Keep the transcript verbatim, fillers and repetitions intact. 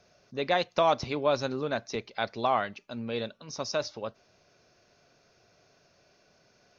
The guy thought he was a lunatic at large and made an unsuccessful attempt.